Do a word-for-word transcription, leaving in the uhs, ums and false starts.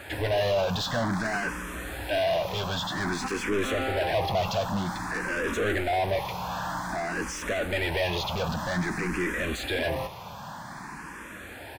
When I uh, discovered that, uh, it was it was just really something that helped my technique. Uh, it's ergonomic. Uh, it's got many advantages to be able to bend your pinky and stand.